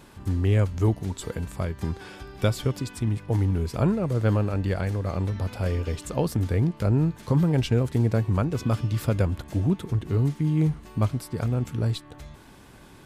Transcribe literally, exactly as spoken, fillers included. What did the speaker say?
mehr Wirkung zu entfalten. Das hört sich ziemlich ominös an, aber wenn man an die ein oder andere Partei rechts außen denkt, dann kommt man ganz schnell auf den Gedanken, Mann, das machen die verdammt gut und irgendwie machen es die anderen vielleicht